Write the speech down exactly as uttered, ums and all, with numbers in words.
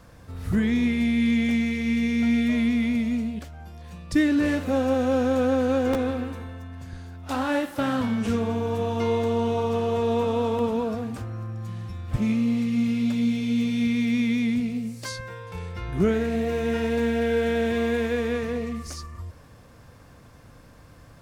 freed, delivered, I found joy, peace, grace.